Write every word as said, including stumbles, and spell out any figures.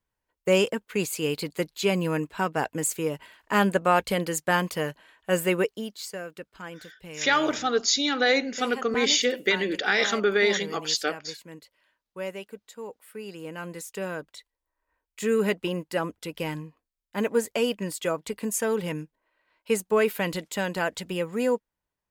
They appreciated the genuine pub atmosphere and the bartender's banter as they were each served a pint of pale. Fjouwer van de tien leden van de commissie binnen uit eigen beweging opgestapt. Where they could talk freely and undisturbed. Drew had been dumped again, and it was Aidan's job to console him. His boyfriend had turned out to be a real